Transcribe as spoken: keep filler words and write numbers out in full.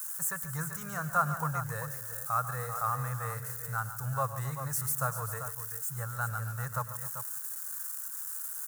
Set ಗೆಲ್ತೀನಿ ಅಂತ ಅನ್ಕೊಂಡಿದ್ದೆ. ಆದ್ರೆ ಆಮೇಲೆ ನಾನು ತುಂಬಾ ಬೇಗನೆ ಸುಸ್ತಾಗೋದೆ. ಎಲ್ಲ ನಂದೇ ತಪ್ಪು.